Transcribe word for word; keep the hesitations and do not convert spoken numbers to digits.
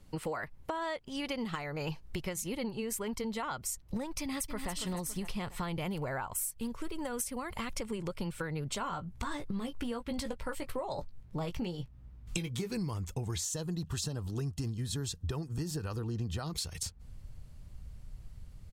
for. But you didn't hire me because you didn't use LinkedIn Jobs. LinkedIn has professionals you can't find anywhere else, including those who aren't actively looking for a new job, but might be open to the perfect role, like me. In a given month, over seventy percent of LinkedIn users don't visit other leading job sites.